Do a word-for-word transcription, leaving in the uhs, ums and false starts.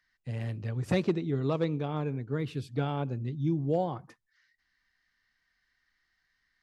And uh, we thank you that you're a loving God and a gracious God, and that you want